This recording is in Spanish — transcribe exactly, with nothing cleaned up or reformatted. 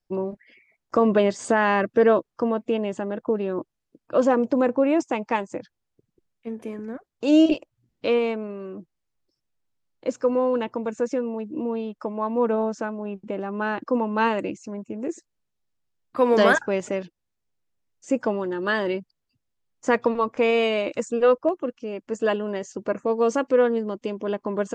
como conversar, pero como tienes a Mercurio, o sea, tu Mercurio está en Cáncer entiendo. y em, es como una conversación muy, muy como amorosa, muy de la ma como madre, ¿sí me entiendes? Como más, Entonces puede ser, sí, como una madre. O sea, como que es loco porque pues la luna es súper fogosa, pero al mismo tiempo la conversación